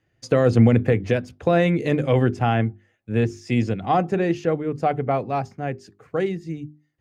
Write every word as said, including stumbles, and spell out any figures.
Stars and Winnipeg Jets playing in overtime this season. On today's show, we will talk about last night's crazy